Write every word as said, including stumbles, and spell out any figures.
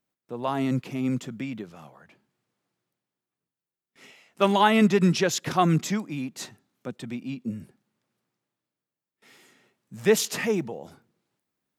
the lion came to be devoured. The lion didn't just come to eat, but to be eaten. This table